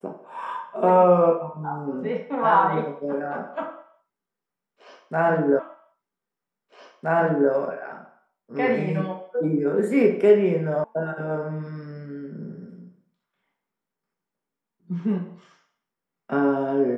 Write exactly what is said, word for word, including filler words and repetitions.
Ehm, Sì, vai. allora, allora, allora, mm, Carino. io, sì, è carino. Ehm,